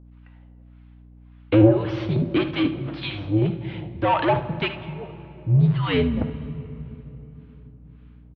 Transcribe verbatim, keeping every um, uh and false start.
a aussi été utilisé dans l'architecture minoenne.